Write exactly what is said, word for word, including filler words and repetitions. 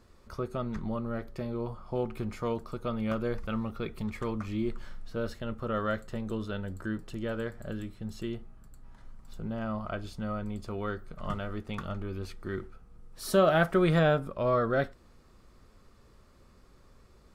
click on one rectangle, hold control, click on the other, then I'm going to click control G. So that's going to put our rectangles in a group together, as you can see. So now I just know I need to work on everything under this group. So after we have our rect